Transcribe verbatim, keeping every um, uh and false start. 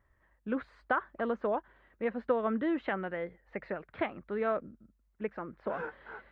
lusta eller så. Men jag förstår om du känner dig sexuellt kränkt och jag liksom så.